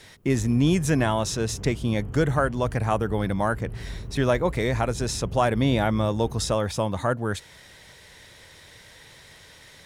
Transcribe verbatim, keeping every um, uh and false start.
is needs analysis, taking a good hard look at how they're going to market. So you're like, okay, how does this apply to me? I'm a local seller selling to hardware.